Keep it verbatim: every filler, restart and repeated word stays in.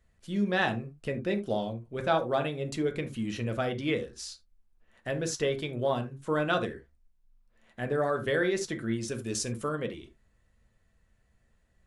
Few men can think long without running into a confusion of ideas and mistaking one for another, and there are various degrees of this infirmity.